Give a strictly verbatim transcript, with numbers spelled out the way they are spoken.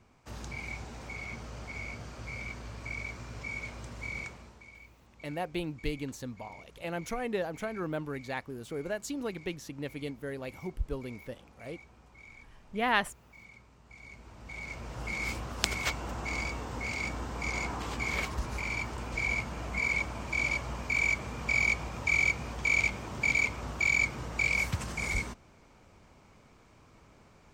And that being big and symbolic. And I'm trying to I'm trying to remember exactly the story, but that seems like a big, significant, very like hope-building thing, right? Yes.